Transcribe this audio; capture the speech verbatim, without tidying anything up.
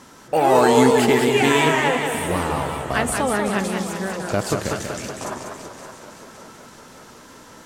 Are you kidding me? Wow. I'm still learning how to use Girl. That's okay.